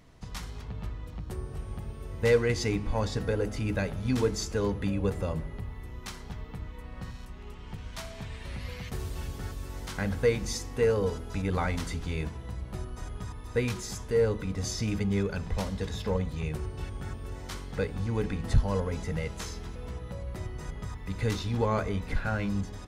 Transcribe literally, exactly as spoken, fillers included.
there is a possibility that you would still be with them. And they'd still be lying to you. They'd still be deceiving you and plotting to destroy you. But you would be tolerating it. Because you are a kind